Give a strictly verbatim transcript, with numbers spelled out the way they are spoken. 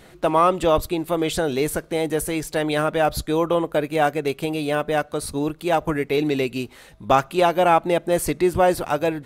तमाम जॉब्स की इन्फॉर्मेशन ले सकते हैं। जैसे इस टाइम यहाँ पे आप स्क्रॉल डाउन करके आके देखेंगे, यहाँ पे आपको स्कोर की आपको डिटेल मिलेगी। बाकी अगर आपने अपने सिटीज़ वाइज अगर